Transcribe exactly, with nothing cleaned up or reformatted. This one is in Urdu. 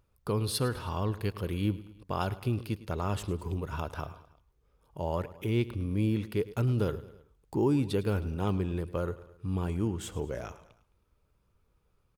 کنسرٹ ہال کے قریب پارکنگ کی تلاش میں گھوم رہا تھا اور ایک میل کے اندر کوئی جگہ نہ ملنے پر مایوس ہو گیا۔